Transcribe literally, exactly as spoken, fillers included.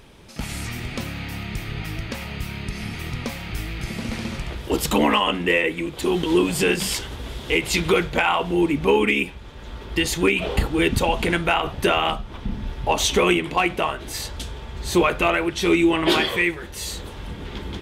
What's going on there, YouTube losers? It's your good pal Moody Booty. This week we're talking about uh, Australian pythons. So I thought I would show you one of my favorites.